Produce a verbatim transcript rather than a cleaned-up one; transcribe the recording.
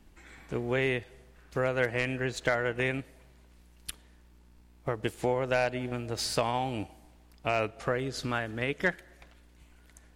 the way Brother Henry started in, or before that, even the song, I'll Praise My Maker.